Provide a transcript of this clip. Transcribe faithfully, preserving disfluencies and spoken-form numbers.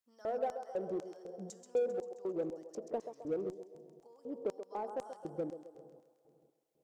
ನಾಗರ ಬಂದಿದ್ದ ಜುಜುಬೆಟ್ಟು ಎಂಬ ಚಿಕ್ಕ ಹಳ್ಳಿಯಲ್ಲಿ ಕೋಯಿತು ವಾಸವಾಗಿದ್ದನು.